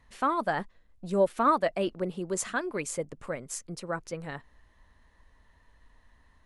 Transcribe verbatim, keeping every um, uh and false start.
"Father, your father ate when he was hungry," said the prince, interrupting her.